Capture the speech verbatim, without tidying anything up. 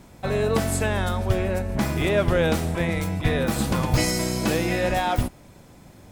A little town where everything gets known. Lay it out.